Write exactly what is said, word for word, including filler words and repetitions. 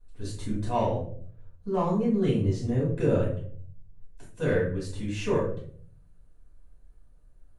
was too tall. Long and lean is no good. The third was too short.